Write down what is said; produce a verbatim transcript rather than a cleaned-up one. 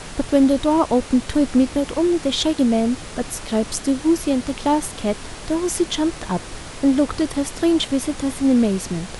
But when the door opened to admit not only the Shaggy Man, but Scraps, the Woozy and the Glass Cat, Dorothy jumped up and looked at her strange visitors in amazement.